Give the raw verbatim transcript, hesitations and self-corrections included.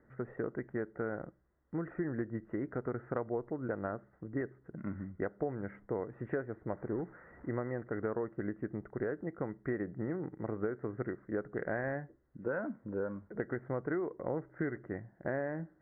что все-таки это мультфильм для детей, который сработал для нас в детстве. Угу. Я помню, что сейчас я смотрю, и момент, когда Рокки летит над курятником, перед ним раздается взрыв. Я такой, э Да, да. Я такой смотрю, а он в цирке. Э